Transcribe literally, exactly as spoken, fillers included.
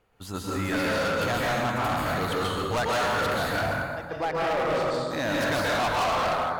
Was this the uh, Captain Those are black guys, kind of. Like the Black Rose. Yeah, it's kind of